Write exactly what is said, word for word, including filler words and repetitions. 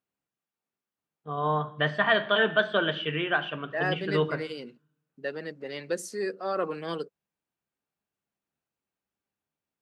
اه، ده الساحل الطيب بس ولا الشرير؟ عشان ما ده تاخدنيش في بين دوكا. البنين، ده بين البنين بس اقرب ان هو